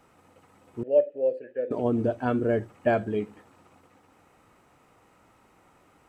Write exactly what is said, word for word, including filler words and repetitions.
What was written on the Amrit tablet?